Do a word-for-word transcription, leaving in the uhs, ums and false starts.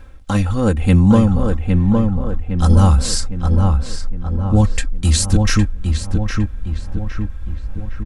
I heard him murmur, him murmur, him alas, alas, alas, what is the truth? Is the truth? Is the truth? Is the truth?